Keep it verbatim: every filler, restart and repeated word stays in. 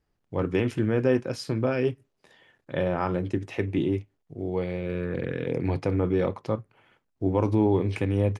وأربعين في المية ده يتقسم بقى إيه، آه على أنت بتحبي إيه ومهتمة بإيه أكتر، وبرضو إمكانياتك.